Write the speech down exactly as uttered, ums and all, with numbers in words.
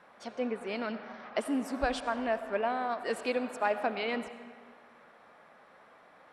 Ich habe den gesehen und es ist ein super spannender Thriller. Es geht um zwei Familien.